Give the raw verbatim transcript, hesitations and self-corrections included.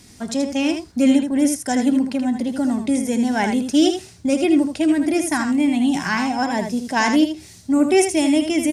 पहुंचे थे। दिल्ली पुलिस कल ही मुख्यमंत्री को नोटिस देने वाली थी, लेकिन मुख्यमंत्री सामने नहीं आए और अधिकारी नोटिस लेने की